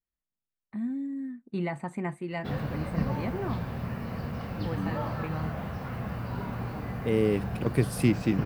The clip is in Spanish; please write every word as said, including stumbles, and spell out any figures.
Ah, ¿y las hacen así, la- las organiza el gobierno? ¿O es algo privado? Eh, creo que sí, sí,